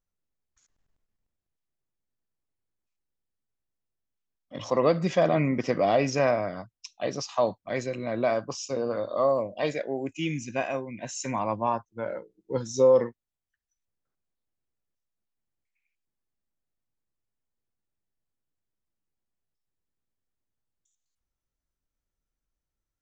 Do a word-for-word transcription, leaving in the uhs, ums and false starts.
الخروجات دي فعلا بتبقى عايزة عايزة أصحاب، عايزة، لا لا، بص، اه عايزة وتيمز بقى، ونقسم على بعض بقى وهزار.